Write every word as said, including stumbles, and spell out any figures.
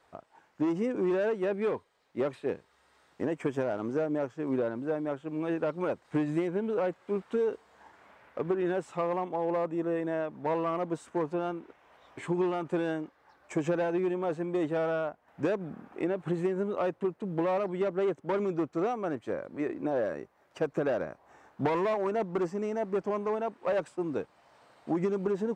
Lekin uylari gap yo'q, yaxshi. Yine ko'chalarimiz ham yaxshi, uylarimiz ham yaxshi. Bunga rahmat. Prezidentimiz aytib turibdi, bir yine sağlam avlodinglar, yine bolalarni bir sport bilan shug'ullantiring, ko'chalarda yurmasin bekara deb yine prezidentimiz aytib turibdi. Bular bu gaplarga yetib bormaydi debdi-da menimcha. Ne kattalari. Bolalar o'ynab birisini yine betonda o'ynab oyoq sindi. O günü birisini